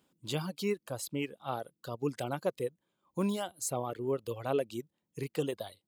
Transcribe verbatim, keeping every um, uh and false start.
ᱡᱟᱦᱟᱝᱜᱤᱨ ᱠᱟᱥᱢᱤᱨ ᱟᱨ ᱠᱟᱵᱩᱞ ᱫᱟᱬᱟ ᱠᱟᱛᱮᱫ ᱩᱱᱤᱭᱟᱜ ᱥᱟᱣᱟᱨ ᱨᱩᱣᱟᱹᱲ ᱫᱚᱲᱦᱟ ᱞᱟᱹᱜᱤᱫ ᱨᱤᱠᱟᱹ ᱞᱮᱫᱟᱭ ᱾